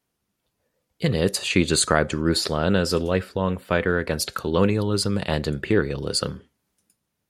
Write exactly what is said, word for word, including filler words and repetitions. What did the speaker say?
In it, she described Ruslan as a lifelong fighter against colonialism and imperialism.